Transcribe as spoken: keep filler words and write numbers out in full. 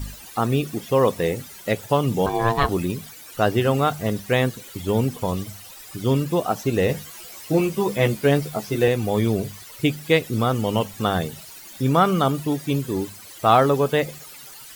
আমি ওচৰতে এখন বনভোজ বুলি কাজিৰঙা এণ্ট্ৰেঞ্চ জোনখন যোনটো আছিলে কোনটো এণ্ট্ৰেঞ্চ আছিলে ময়ো ঠিককৈ ইমান মনত নাই ইমান নামটো কিন্তু তাৰ লগতে